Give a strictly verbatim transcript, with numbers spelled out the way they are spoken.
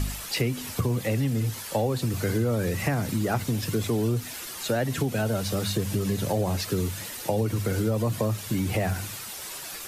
take på anime. Og som du kan høre her i aftenens episode, så er de to værter altså også blevet lidt overrasket. Og du kan høre hvorfor lige her.